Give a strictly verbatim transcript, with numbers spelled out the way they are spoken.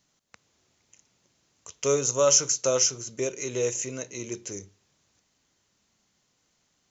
кто из ваших старших сбер или афина или ты